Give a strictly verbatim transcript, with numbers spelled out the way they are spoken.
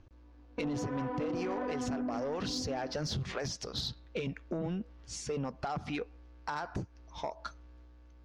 En el cementerio El Salvador se hallan sus restos, en un cenotafio ad hoc.